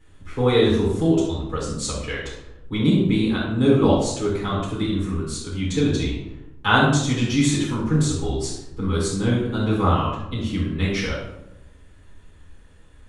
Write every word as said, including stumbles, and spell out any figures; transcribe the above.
Employ a little thought on the present subject, we need be at no loss to account for the influence of utility, and to deduce it from principles the most known and avowed in human nature.